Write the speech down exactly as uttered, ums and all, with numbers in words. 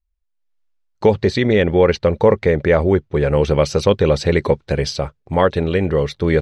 Kohti Simien vuoriston korkeimpia huippuja nousevassa sotilashelikopterissa Martin Lindros tuijotti